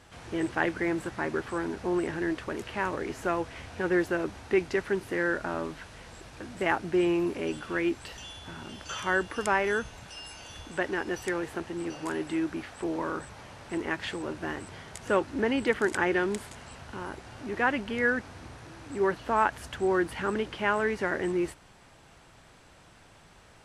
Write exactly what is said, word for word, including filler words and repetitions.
and five grams of fiber for only one hundred twenty calories. So, you know, there's a big difference there of that being a great um, carb provider, but not necessarily something you want to do before an actual event. So many different items. Uh, you got to gear your thoughts towards how many calories are in these